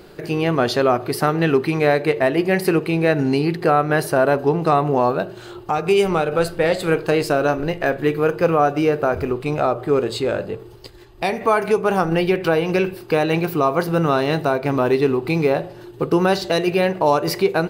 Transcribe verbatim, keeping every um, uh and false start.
की है माशाल्लाह आपके सामने लुकिंग है कि एलिगेंट से लुकिंग है, नीट काम है, सारा गुम काम हुआ हुआ है। आगे ये हमारे पास पैच वर्क था, ये सारा हमने एप्लिक वर्क करवा दिया है ताकि लुकिंग आपकी और अच्छी आ जाए। एंड पार्ट के ऊपर हमने ये ट्राइंगल कह लेंगे फ्लावर्स बनवाए हैं ताकि हमारी जो लुकिंग है वो टू मैच एलिगेंट और इसके